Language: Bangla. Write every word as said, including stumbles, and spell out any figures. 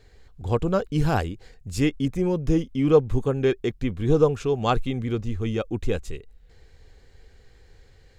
ঘটনা ইহাই যে, ইতিমধ্যেই ইউরোপ ভূখণ্ডের একটি বৃহদংশ মার্কিন বিরোধী হইয়া উঠিয়াছে